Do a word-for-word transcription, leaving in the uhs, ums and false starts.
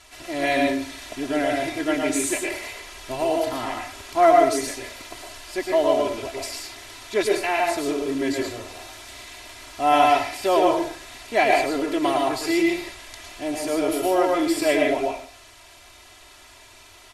and you're gonna you're gonna be sick the whole time, horribly sick, sick all over the place, just absolutely miserable. Uh, so yeah, sort of a democracy, and so the four of you say what?